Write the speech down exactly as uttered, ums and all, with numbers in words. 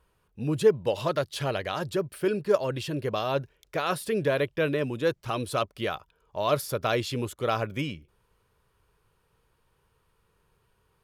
مجھے بہت اچھا لگا جب فلم کے آڈیشن کے بعد کاسٹنگ ڈائریکٹر نے مجھے تھمبس اپ کیا اور ستائشی مسکراہٹ دی۔